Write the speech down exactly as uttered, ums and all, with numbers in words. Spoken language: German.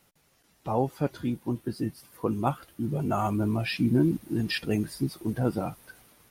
Bau, Vertrieb und Besitz von Machtübernahmemaschinen sind strengstens untersagt.